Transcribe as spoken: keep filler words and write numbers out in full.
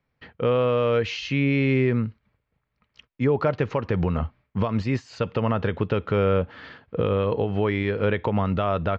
Uh, și e o carte foarte bună. V-am zis săptămâna trecută că uh, o voi recomanda dacă